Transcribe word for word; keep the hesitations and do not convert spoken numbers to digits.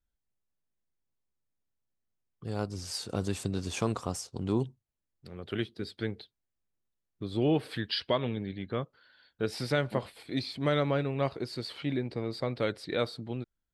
Ja, das ist, also ich finde das schon krass. Und du? Ja, natürlich, das bringt so viel Spannung in die Liga. Das ist einfach, ich, meiner Meinung nach ist es viel interessanter als die erste Bundesliga.